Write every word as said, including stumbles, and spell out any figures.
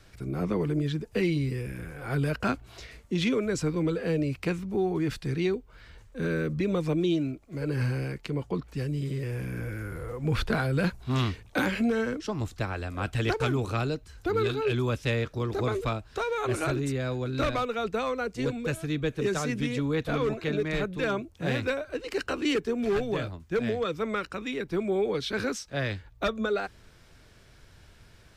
النهضة ولم يجد أي علاقة. يجيو الناس هذوما الآن يكذبوا ويفتريوا بمضامين معناها كما قلت يعني مفتعلة. مم. احنا شو مفتعلة معناتها اللي قالوا غلط الوثائق والغرفة السرية ولا طبعا غلط والتسريبات نتاع الفيديوهات والمكالمات و... هذا هذيك قضية تهمه هو تهمه هو ثم قضية تهمه هو شخص. اما